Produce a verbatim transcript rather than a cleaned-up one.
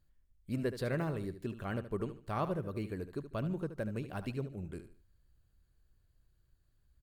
இந்தச் சரணாலயத்தில் காணப்படும் தாவர வகைகளுக்கு பன்முகத்தன்மை அதிகம் உண்டு.